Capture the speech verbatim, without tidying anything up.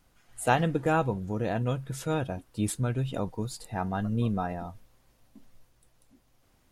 Seine Begabung wurde erneut gefördert, diesmal durch August Hermann Niemeyer.